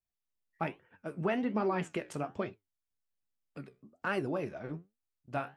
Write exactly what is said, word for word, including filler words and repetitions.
Like, when did my life get to that point? Either way, though, that